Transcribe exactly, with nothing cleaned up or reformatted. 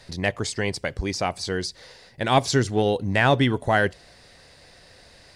neck restraints by police officers, and officers will now be required